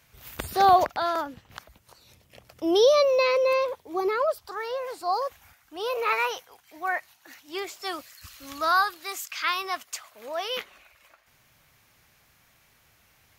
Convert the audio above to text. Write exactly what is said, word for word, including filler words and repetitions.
So, um, me and Nene, when I was three years old, me and Nene were used to love this kind of toy.